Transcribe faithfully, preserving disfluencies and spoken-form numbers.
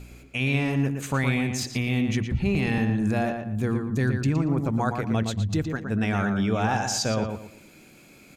and France and Japan that they're they're dealing with the market much different than they are in the U S. So